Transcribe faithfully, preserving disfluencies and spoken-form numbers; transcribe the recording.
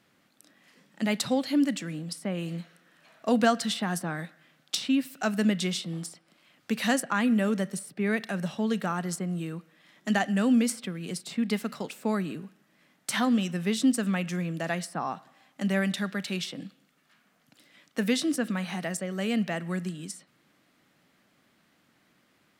And I told him the dream, saying, O Belteshazzar, chief of the magicians, because I know that the Spirit of the Holy God is in you, and that no mystery is too difficult for you, tell me the visions of my dream that I saw, and their interpretation. The visions of my head as I lay in bed were these.